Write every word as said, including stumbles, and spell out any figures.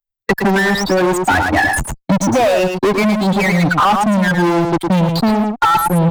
the Career Stories Podcast. And today, you're going to be hearing an awesome interview between two awesome